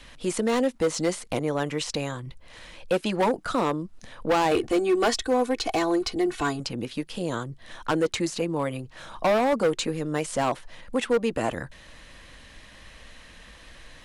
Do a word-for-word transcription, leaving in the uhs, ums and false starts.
He's a man of business, and he'll understand. If he won't come, why, then you must go over to Allington and find him, if you can, on the Tuesday morning, or I'll go to him myself, which will be better.